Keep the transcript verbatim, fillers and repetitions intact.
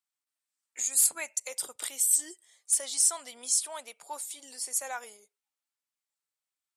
Je souhaite être précis s'agissant des missions et des profils de ces salariés.